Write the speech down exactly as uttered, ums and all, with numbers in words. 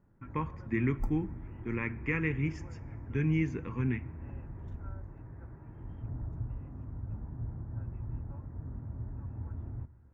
Porte des locaux de la galériste Denise René.